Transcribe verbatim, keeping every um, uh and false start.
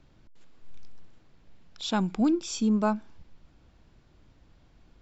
шампунь симба